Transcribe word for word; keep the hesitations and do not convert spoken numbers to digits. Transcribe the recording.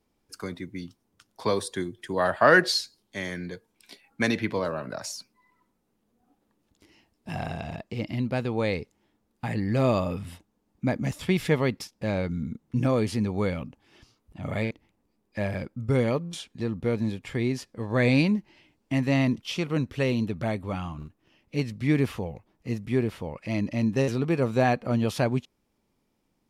it's going to be close to, to our hearts and many people around us. Uh, and by the way, I love my, my three favorite um, noise in the world. All right. Uh, birds, little birds in the trees, rain, and then children play in the background. It's beautiful. It's beautiful. And and there's a little bit of that on your side, which